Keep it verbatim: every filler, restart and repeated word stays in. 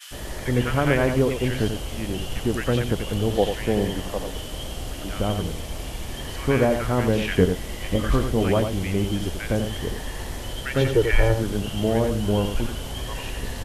In a common ideal interest is to give friendship a noble stand before government, so that comradeship and personal liking may be dispensed with. Friendship passes into more and more